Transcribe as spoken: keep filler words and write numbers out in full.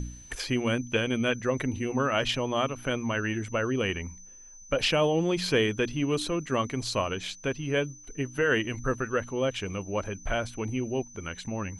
He went, then, in that drunken humor I shall not offend my readers by relating, but shall only say that he was so drunk and sottish that he had a very imperfect recollection of what had passed when he awoke the next morning.